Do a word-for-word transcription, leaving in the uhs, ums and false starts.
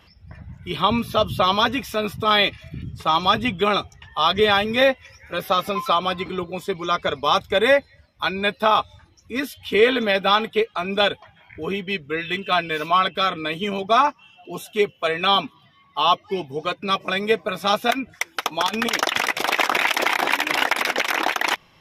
कि हम सब सामाजिक संस्थाएं, सामाजिक गण आगे आएंगे, प्रशासन सामाजिक लोगों से बुलाकर बात करे, अन्यथा इस खेल मैदान के अंदर कोई भी बिल्डिंग का निर्माण कार्य नहीं होगा। उसके परिणाम आपको भुगतना पड़ेंगे। प्रशासन माननीय